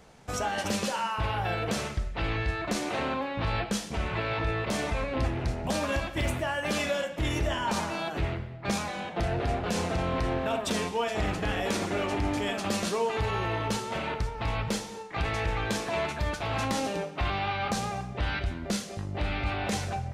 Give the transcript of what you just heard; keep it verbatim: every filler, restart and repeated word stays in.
Una fiesta divertida, noche buena en rock and roll.